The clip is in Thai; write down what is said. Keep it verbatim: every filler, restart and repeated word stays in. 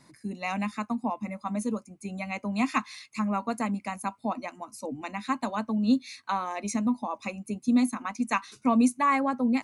คืนแล้วนะคะต้องขออภัยในความไม่สะดวกจริงๆยังไงตรงเนี้ยค่ะทางเราก็จะมีการซัปพอร์ตอย่างเหมาะสมอะนะคะแต่ว่าตรงนี้เอ่อดิฉันต้องขออภัยจริงๆที่ไม่สามารถที่จะ promise ได้ว่าตรงเนี้ย